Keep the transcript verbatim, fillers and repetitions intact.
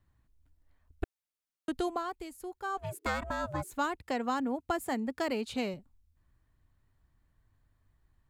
ઋતુમાં તે સૂકા વિસ્તારમાં વસવાટ કરવાનું પસંદ કરે છે.